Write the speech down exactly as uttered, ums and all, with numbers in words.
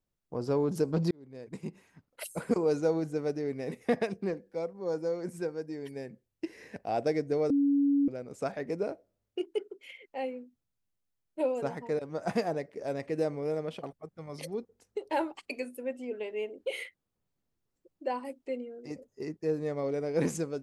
وازود زبادي يوناني. وازود زبادي يوناني. للكرب وازود زبادي يوناني. اعتقد ده هو ده. انا صح كده؟ ايوه، هو ده صح حاجة. كده ما- انا ك- انا كده يا مولانا ماشي على الخط مظبوط. اهم حاجة الزبادي واليوناني. ضحكتني ايه والله. إيه تاني يا مولانا غير الزبادي